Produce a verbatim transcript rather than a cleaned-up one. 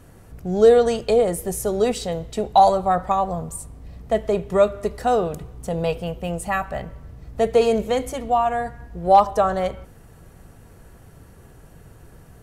literally is the solution to all of our problems. That they broke the code to making things happen. That they invented water, walked on it,